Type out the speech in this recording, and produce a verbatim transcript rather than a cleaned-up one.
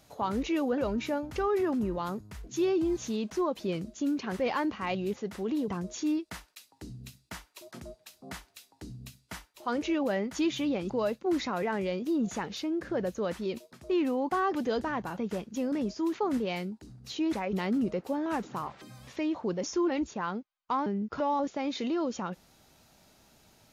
黄志文荣升周日女王，皆因其作品经常被安排于此不利档期。黄志文即使演过不少让人印象深刻的作品，例如《巴不得爸爸的眼睛内苏凤莲》、《缺宅男女的关二嫂》、《飞虎的苏文强》、《On Call 三十六小时》。